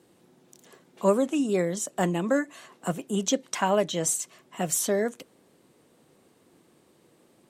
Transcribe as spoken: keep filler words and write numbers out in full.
Over the years, a number of Egyptologists have served